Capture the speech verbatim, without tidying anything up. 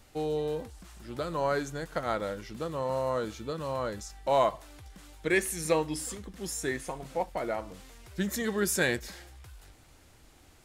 Pô, ajuda nós, né, cara? Ajuda nós, ajuda nós. Ó, precisão do cinco por seis, só não pode falhar, mano. vinte e cinco por cento.